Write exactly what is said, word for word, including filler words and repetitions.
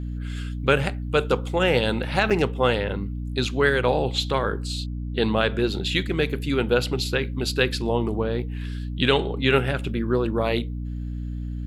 But but the plan, having a plan, is where it all starts in my business. You can make a few investment mistake, mistakes along the way. You don't you don't have to be really right